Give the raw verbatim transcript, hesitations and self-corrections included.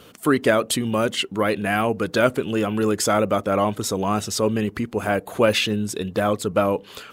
freak out too much right now, but definitely I'm really excited about that offensive line. So, so many people had questions and doubts about